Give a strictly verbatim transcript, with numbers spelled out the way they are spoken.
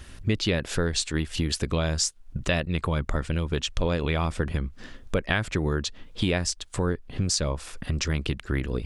Mitya at first refused the glass that Nikolai Parfenovitch politely offered him, but afterwards he asked for it himself and drank it greedily.